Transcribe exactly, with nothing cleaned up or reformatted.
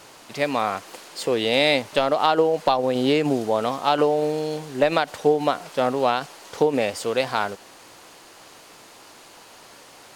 ဒီထဲမှာဆိုရင်ကျွန်တော်တို့အားလုံးပါဝင်ရေးမှုပေါ့နော်အားလုံးလက်မှတ်ထိုးမှကျွန်တော်တို့ကထိုးမယ်ဆိုတဲ့ဟာ